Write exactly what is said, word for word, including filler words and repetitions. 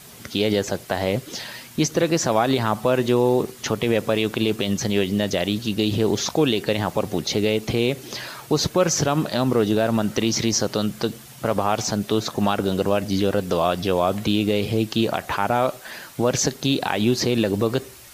किया जा सकता है। इस तरह के सवाल यहाँ पर जो छोटे व्यापारियों के लिए पेंशन योजना जारी की गई है उसको लेकर यहाँ पर पूछे गए थे। उस पर श्रम एवं रोजगार मंत्री श्री स्वतंत्र प्रभार संतोष कुमार गंगवार जी द्वारा जवाब दिए गए हैं कि अठारह वर्ष की आयु से लगभग